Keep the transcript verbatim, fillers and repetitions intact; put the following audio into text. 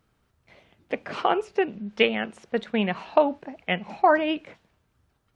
The constant dance between hope and heartache